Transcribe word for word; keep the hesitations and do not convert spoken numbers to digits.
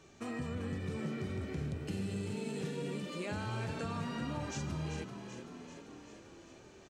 Így jártam most.